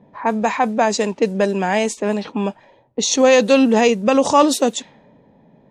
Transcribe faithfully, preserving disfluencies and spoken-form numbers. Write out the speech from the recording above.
حبة حبة عشان تدبل معايا السبانخ. هما الشوية دول هيدبلوا خالص وهتشوفوا